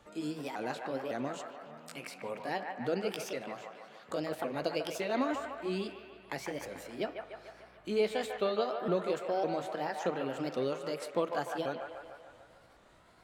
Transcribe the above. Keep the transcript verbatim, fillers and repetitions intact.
y ya las podríamos exportar donde quisiéramos, con el formato que quisiéramos y así de sencillo. Y eso es todo lo que os puedo mostrar sobre los métodos de exportación